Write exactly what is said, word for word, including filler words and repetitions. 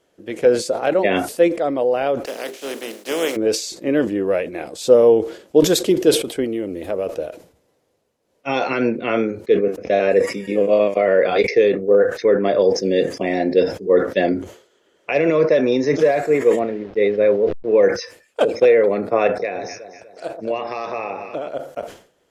because I don't yeah. think I'm allowed to actually be doing this interview right now. So we'll just keep this between you and me. How about that? Uh, I'm I'm good with that. If you are, I could work toward my ultimate plan to thwart them. I don't know what that means exactly, but one of these days I will thwart the Player One podcast. Mwahaha.